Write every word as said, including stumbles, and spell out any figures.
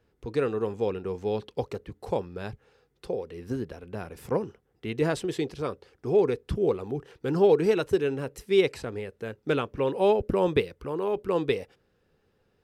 på grund av de valen du har valt och att du kommer ta dig vidare därifrån. Det är det här som är så intressant. Då har du ett tålamod, men har du hela tiden den här tveksamheten mellan plan A och plan B, plan A och plan B.